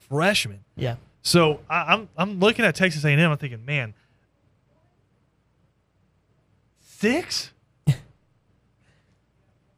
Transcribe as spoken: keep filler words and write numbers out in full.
freshman. Yeah. So I, I'm I'm looking at Texas A and M. I'm thinking, man, six.